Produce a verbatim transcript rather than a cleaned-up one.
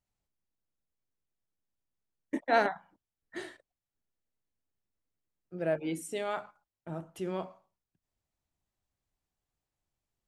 Ah, bravissima, ottimo.